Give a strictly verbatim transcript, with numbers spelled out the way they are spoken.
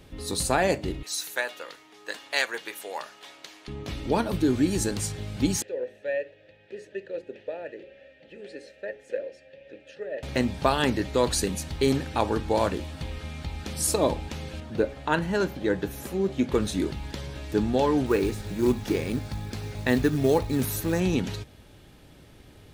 Society is fatter than ever before. One of the reasons we store fat is because the body uses fat cells to trap and bind the toxins in our body. So, the unhealthier the food you consume, the more weight you'll gain and the more inflamed